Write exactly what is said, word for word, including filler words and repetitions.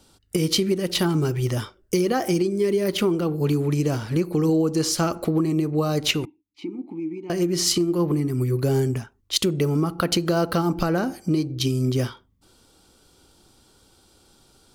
Ekibira ky'amabira era erinnya lyakyo nga bw'oliwulira likulowoozesa ku bunene bwakyo. Kimu ku bibira ebisinga obunene mu Uganda. Kitudde mu makkati ga Kampala ne Jinja.